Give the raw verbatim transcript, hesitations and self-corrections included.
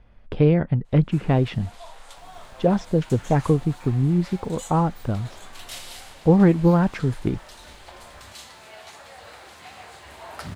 care and education, just as the faculty for music or art does, or it will atrophy.